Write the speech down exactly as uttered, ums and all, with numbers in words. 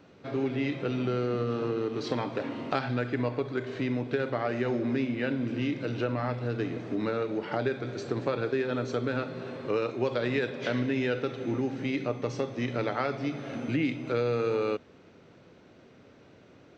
دولي للصناعة. احنا كما قلت لك في متابعة يوميا للجماعات هذه وحالات الاستنفار هذه أنا نسميها وضعيات أمنية تدخل في التصدي العادي ل